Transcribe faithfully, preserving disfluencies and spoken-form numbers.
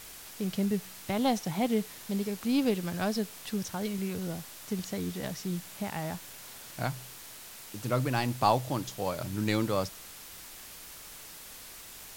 det er en kæmpe ballast at have det, men det kan blive ved det, man også turde træde ind i livet og deltage i det og sige, her er jeg. Ja. Det er nok min egen baggrund, tror jeg. Nu nævnte du også